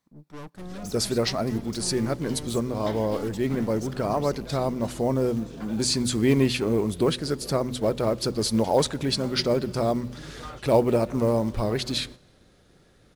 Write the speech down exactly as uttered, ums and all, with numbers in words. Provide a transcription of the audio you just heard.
dass wir da schon einige gute Szenen hatten, insbesondere aber gegen den Ball gut gearbeitet haben, nach vorne ein bisschen zu wenig uns durchgesetzt haben, zweite Halbzeit das noch ausgeglichener gestaltet haben. Ich glaube, da hatten wir ein paar richtig